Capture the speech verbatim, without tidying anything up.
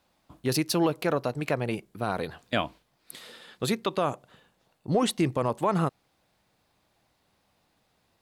ja sitten sulle kerrotaan, että mikä meni väärin. Joo. No sitten tota, muistiinpanot vanhan